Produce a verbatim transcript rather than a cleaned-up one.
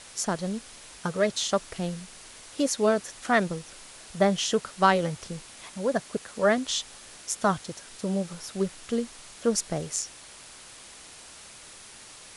Suddenly, a great shock came. His world trembled, then shook violently, and with a quick wrench, started to move swiftly through space.